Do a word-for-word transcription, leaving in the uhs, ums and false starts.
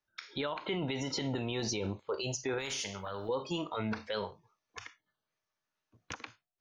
He often visited the museum for inspiration while working on the film.